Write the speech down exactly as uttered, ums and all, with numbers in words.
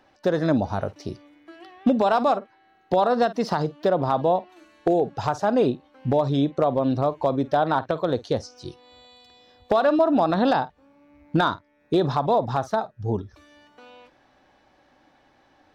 जड़े महारथी। मु बराबर परजाति साहित्यर भाव और भाषा नहीं बही प्रबंध कविता नाटक लिखि आसी। परे मोर मन है ना ए भाव भाषा भूल।